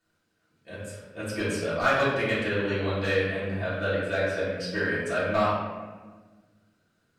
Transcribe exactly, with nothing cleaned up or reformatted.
That's that's good stuff. I hope to get to Italy one day and have that exact same experience. I've not